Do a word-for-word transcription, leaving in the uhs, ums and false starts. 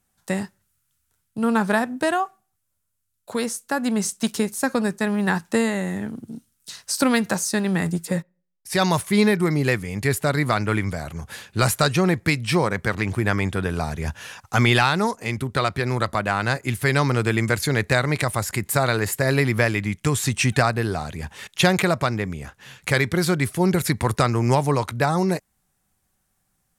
non avrebbero questa dimestichezza con determinate strumentazioni mediche. Siamo a fine duemilaventi e sta arrivando l'inverno, la stagione peggiore per l'inquinamento dell'aria. A Milano e in tutta la pianura padana il fenomeno dell'inversione termica fa schizzare alle stelle i livelli di tossicità dell'aria. C'è anche la pandemia, che ha ripreso a diffondersi portando un nuovo lockdown